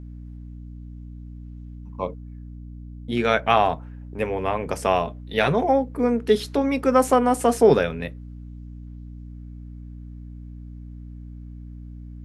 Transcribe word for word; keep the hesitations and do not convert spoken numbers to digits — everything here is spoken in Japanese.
なんか意外、ああ、でもなんかさ、矢野くんって人見下さなさそうだよね。